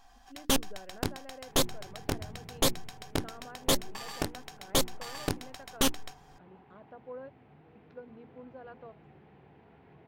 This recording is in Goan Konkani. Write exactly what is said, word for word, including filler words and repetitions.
इतली सुदारणा जाल्या रे त्या कर्मचाऱ्यां मदीं, कामार लागिल्लो तेन्ना कांयच कळनाशिल्लें ताका, आनी आतां पळय कितलो निपूण जाला तो.